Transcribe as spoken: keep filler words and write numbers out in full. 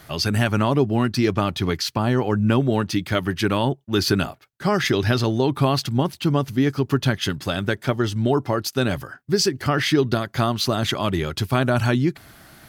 and have an auto warranty about to expire or no warranty coverage at all? Listen up. CarShield has a low-cost month-to-month vehicle protection plan that covers more parts than ever. Visit carshield dot com slash audio to find out how you